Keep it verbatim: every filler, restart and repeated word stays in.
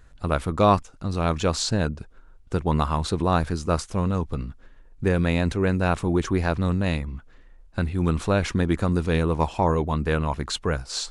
And I forgot, as I have just said, that when the house of life is thus thrown open, there may enter in that for which we have no name, and human flesh may become the veil of a horror one dare not express.